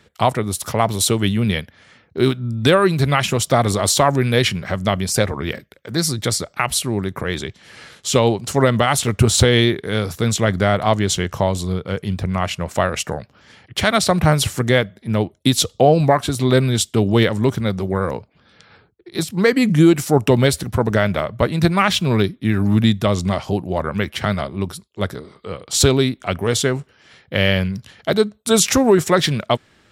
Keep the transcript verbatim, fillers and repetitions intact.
after the collapse of the Soviet Union, their international status as sovereign nation have not been settled yet. This is just absolutely crazy. So for the ambassador to say uh, things like that obviously causes an international firestorm. China sometimes forget, you know, its own Marxist-Leninist way of looking at the world. It's maybe good for domestic propaganda, but internationally, it really does not hold water, make China look like a, a silly, aggressive, and, and it's true reflection of